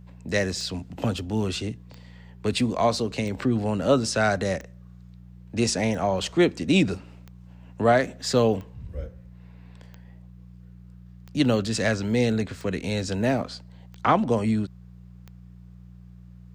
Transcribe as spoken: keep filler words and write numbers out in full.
that is some bunch of bullshit. But you also can't prove on the other side that this ain't all scripted either, right? So, right. you know, just as a man looking for the ins and outs, I'm going to use